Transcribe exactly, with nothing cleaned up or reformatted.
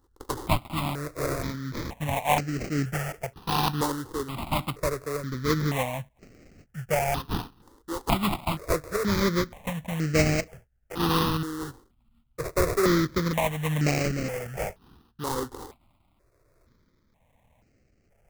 customer and, you know, obviously be a problem for this hypothetical individual, but I just, I, I came a little bit thinking that, um, especially thinking about it in the modern age, like,